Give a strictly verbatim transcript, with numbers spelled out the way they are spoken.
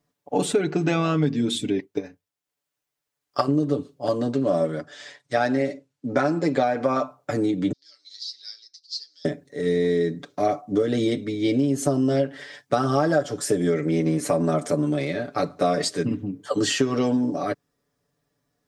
O circle devam ediyor sürekli. Anladım, anladım abi. Yani ben de galiba hani bilmiyorum yaş ilerledikçe mi eee, a- böyle ye- bir yeni insanlar ben hala çok seviyorum yeni insanlar tanımayı. Hatta işte Hı hı. tanışıyorum